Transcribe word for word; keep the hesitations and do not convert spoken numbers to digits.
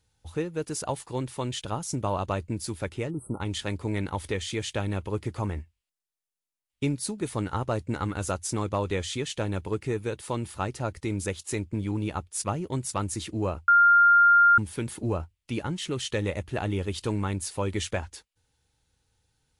Woche wird es aufgrund von Straßenbauarbeiten zu verkehrlichen Einschränkungen auf der Schiersteiner Brücke kommen. Im Zuge von Arbeiten am Ersatzneubau der Schiersteiner Brücke wird von Freitag, dem sechzehnten Juni ab zweiundzwanzig Uhr um fünf Uhr die Anschlussstelle Eppelallee Richtung Mainz voll gesperrt.